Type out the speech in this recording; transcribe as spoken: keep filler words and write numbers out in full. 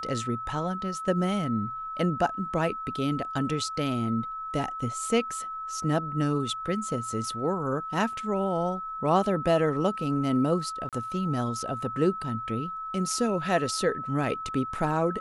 as repellent as the men, and Button-Bright began to understand that the six snub-nosed princesses were, after all, rather better looking than most of the females of the Blue Country, and so had a certain right to be proud